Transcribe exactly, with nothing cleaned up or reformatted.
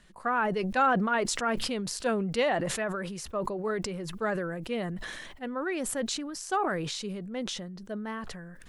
cried that God might strike him stone dead if ever he spoke a word to his brother again, and Maria said she was sorry she had mentioned the matter.